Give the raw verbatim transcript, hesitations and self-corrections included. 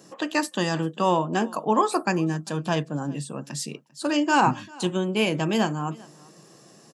ポッドキャストやると、なんかおろそかになっちゃうタイプなんですよ、私。それが自分でダメだな。